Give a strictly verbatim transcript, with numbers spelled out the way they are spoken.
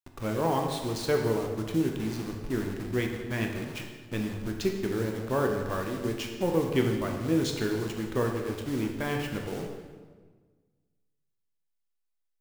Clarence saw several opportunities of appearing to great advantage, and in particular at a garden party which, although given by the minister, was regarded as really fashionable.